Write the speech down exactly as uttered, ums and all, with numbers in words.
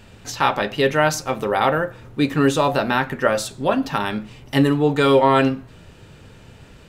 top I P address of the router, we can resolve that M A C address one time, and then we'll go on